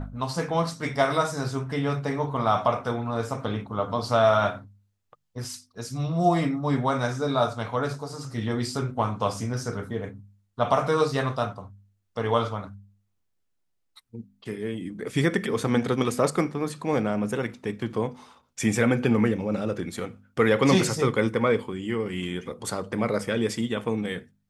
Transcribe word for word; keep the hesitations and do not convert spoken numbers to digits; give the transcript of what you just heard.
no sé cómo explicar la sensación que yo tengo con la parte uno de esta película. O sea, es, es muy, muy buena. Es de las mejores cosas que yo he visto en cuanto a cine se refiere. La parte dos ya no tanto, pero igual es buena. Que fíjate que, o sea, mientras me lo estabas contando así como de nada más del arquitecto y todo, sinceramente no me llamaba nada la atención. Pero ya cuando Sí, sí, empezaste a sí. tocar el tema de judío y, ra- o sea, tema racial y así, ya fue donde